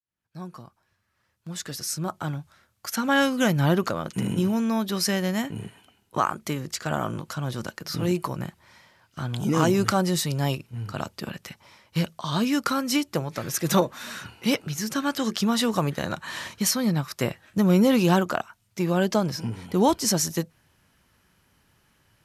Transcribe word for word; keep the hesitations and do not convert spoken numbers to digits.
なんかもしかしたらすまあの草間ぐらいになれるかなって、うん、日本の女性でね、うん、ワーンっていう力あるの彼女だけどそれ以降ね、うん、あの、ね、ああいう感じの人いないからって言われて、うん、えああいう感じって思ったんですけど、うん、え水玉とか着ましょうかみたいな、いやそうじゃなくてでもエネルギーあるからって言われたんです、うん、でウォッチさせて